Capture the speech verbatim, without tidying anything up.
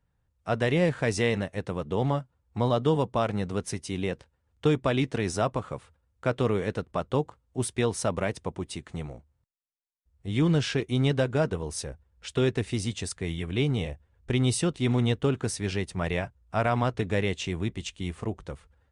одаряя хозяина этого дома, молодого парня двадцати лет, той палитрой запахов, которую этот поток успел собрать по пути к нему. Юноша и не догадывался, что это физическое явление принесет ему не только свежесть моря, ароматы горячей выпечки и фруктов,